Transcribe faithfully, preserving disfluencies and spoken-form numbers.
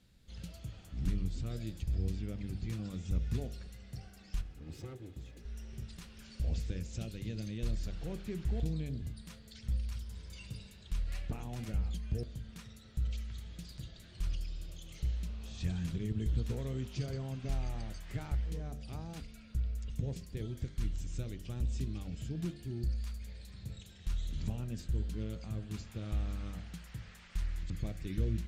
Milosavljević poziva Milutinova za blok. Milosavljević ostaje sada jedan na jedan sa Kotijem. Tunen, pa onda sjajan dribling Todorovića i onda Kakja, a posle te utakmice sa Litvancima u subotu dvanaestog avgusta partija Jović